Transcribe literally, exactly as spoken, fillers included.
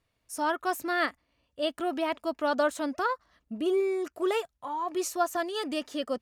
सर्कसमा एक्रोब्याटको प्रदर्शन त बिल्कुलै अविश्वसनीय देखिएको थियो!